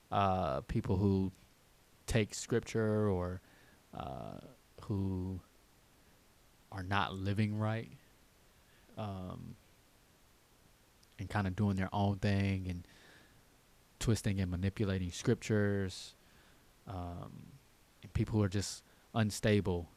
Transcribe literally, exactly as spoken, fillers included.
uh, people who take scripture or uh, who are not living right, um, and kind of doing their own thing and twisting and manipulating scriptures, um, and people who are just unstable